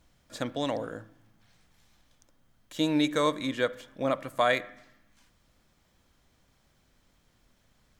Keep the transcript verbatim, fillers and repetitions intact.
temple in order. King Necho of Egypt went up to fight.